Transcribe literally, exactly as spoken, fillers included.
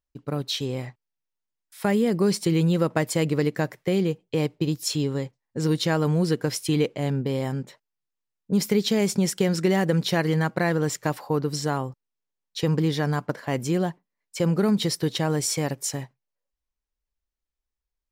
и прочее. В фойе гости лениво подтягивали коктейли и аперитивы. Звучала музыка в стиле эмбиент. Не встречаясь ни с кем взглядом, Чарли направилась ко входу в зал. Чем ближе она подходила, тем громче стучало сердце.